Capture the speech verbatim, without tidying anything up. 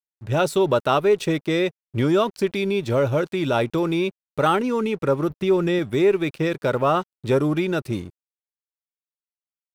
અભ્યાસો બતાવે છે કે, ન્યૂયોર્ક સીટીની ઝળહળતી લાઈટોની, પ્રાણીઓની પ્રવૃત્તિઓને વેરવિખેર કરવા, જરૂરી નથી.